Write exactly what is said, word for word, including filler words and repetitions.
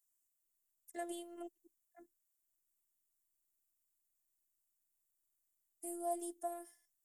Lo mismo. Dua Lipa.